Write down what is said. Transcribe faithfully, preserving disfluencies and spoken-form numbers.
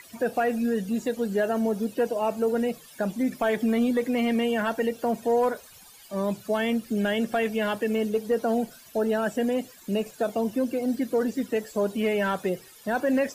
पे five USD से कुछ ज़्यादा मौजूद थे, तो आप लोगों ने कंप्लीट फाइव नहीं लिखने हैं। मैं यहाँ पे लिखता हूँ फोर पॉइंट नाइन फाइव, यहाँ पे मैं लिख देता हूँ और यहाँ से मैं नेक्स्ट करता हूँ, क्योंकि इनकी थोड़ी सी टेक्स्ट होती है यहाँ पे। यहाँ पे नेक्स्ट